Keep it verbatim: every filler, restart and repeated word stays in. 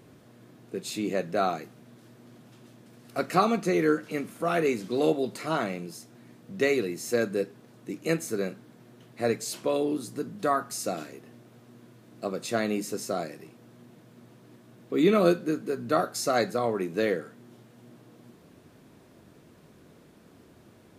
that she had died. A commentator in Friday's Global Times Daily said that the incident had exposed the dark side of a Chinese society. Well, you know, the, the dark side's already there.